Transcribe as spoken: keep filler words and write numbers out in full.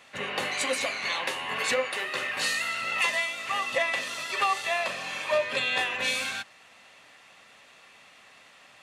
So what's up now? It's your turn. And ain't okay, you okay, you okay, honey.